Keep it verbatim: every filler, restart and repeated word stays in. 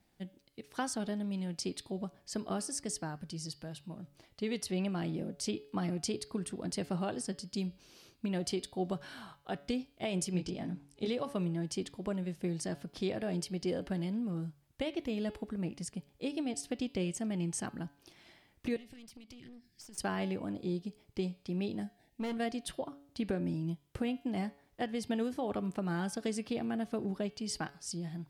fra sådanne minoritetsgrupper, som også skal svare på disse spørgsmål. Det vil tvinge majoritet, majoritetskulturen til at forholde sig til de minoritetsgrupper, og det er intimiderende. Elever fra minoritetsgrupperne vil føle sig forkert og intimideret på en anden måde. Begge dele er problematiske, ikke mindst for de data, man indsamler. Bliver det for intimiderende, så svarer eleverne ikke det, de mener, men hvad de tror, de bør mene. Pointen er, at hvis man udfordrer dem for meget, så risikerer man at få urigtige svar, siger han.